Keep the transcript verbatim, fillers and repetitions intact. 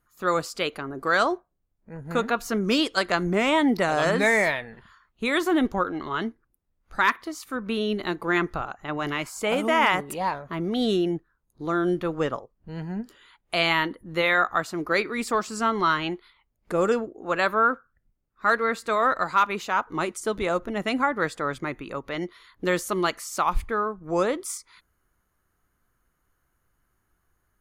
throw a steak on the grill, mm-hmm. cook up some meat like a man does. A man. Here's an important one. Practice for being a grandpa. And when I say oh, that, yeah. I mean learn to whittle. Mm-hmm. And there are some great resources online. Go to whatever hardware store or hobby shop might still be open. I think hardware stores might be open. There's some like softer woods.